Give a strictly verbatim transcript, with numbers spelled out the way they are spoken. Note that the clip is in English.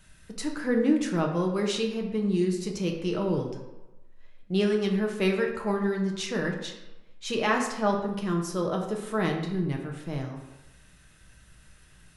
took her new trouble where she had been used to take the old. Kneeling in her favorite corner in the church, she asked help and counsel of the friend who never failed.